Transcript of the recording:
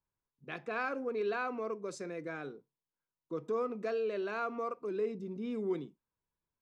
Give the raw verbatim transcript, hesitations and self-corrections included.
Dakar woni laamorgo Senegal ko toon galle laamorɗo leydi ndi woni.